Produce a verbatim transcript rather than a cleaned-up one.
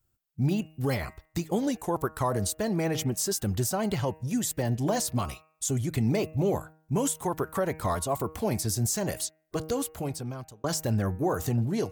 Meet Ramp, the only corporate card and spend management system designed to help you spend less money so you can make more. Most corporate credit cards offer points as incentives, but those points amount to less than their worth in real